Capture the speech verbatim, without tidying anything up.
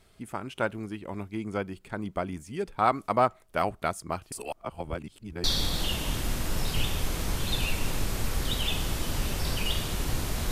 die Veranstaltungen sich auch noch gegenseitig kannibalisiert haben, aber auch das macht die so, weil ich wieder...